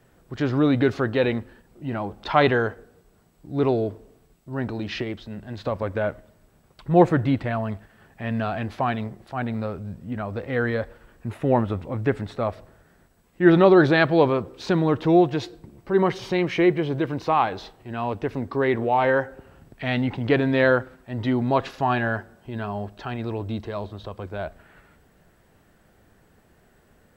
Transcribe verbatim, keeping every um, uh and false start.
which is really good for getting, you know, tighter little wrinkly shapes and, and stuff like that. More for detailing and uh, and finding finding the you know the area and forms of, of different stuff. Here's another example of a similar tool, just pretty much the same shape, just a different size, you know, a different grade wire, and you can get in there and do much finer, you know, tiny little details and stuff like that.